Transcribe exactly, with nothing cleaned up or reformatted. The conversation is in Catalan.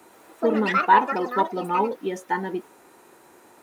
Formen part del Poble Nou i estan habitats.